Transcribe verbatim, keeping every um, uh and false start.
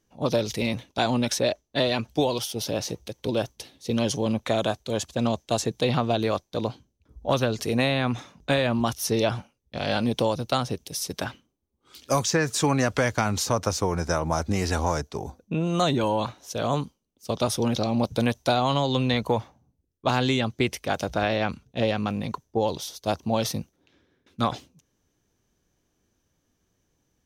oteltiin, tai onneksi se E M-puolustus ja sitten tuli, että siinä olisi voinut käydä, että olisi pitänyt ottaa sitten ihan väliottelu. Oteltiin E M, E M-matsia ja, ja nyt otetaan sitten sitä. Onko se sun ja Pekan sotasuunnitelma, että niin se hoituu? No joo, se on sotasuunnitelma, mutta nyt tämä on ollut niinku vähän liian pitkää tätä E M, E M:n niinku puolustusta, että mä olisin, no